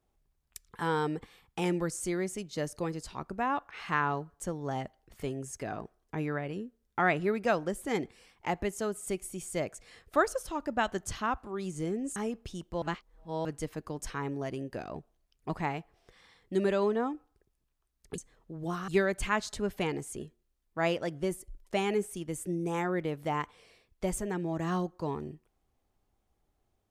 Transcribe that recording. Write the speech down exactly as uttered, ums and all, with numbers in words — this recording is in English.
Um, and we're seriously just going to talk about how to let things go. Are you ready? All right, here we go. Listen, episode sixty-six. First, let's talk about the top reasons why people have a difficult time letting go. Okay. Numero uno is why you're attached to a fantasy, right? Like this fantasy, this narrative that te has enamorado con.